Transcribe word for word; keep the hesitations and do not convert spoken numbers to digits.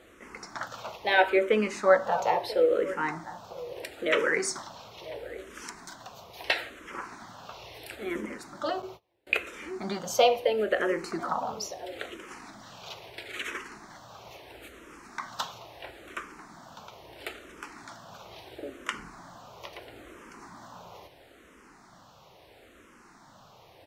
Now, if your thing is short, that's absolutely fine. No worries. And there's the glue. And do the same thing with the other two columns.